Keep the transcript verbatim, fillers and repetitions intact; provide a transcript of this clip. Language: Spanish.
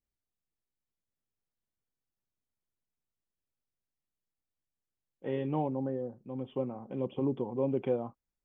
Eh, no, no me, no me suena en lo absoluto. ¿Dónde queda?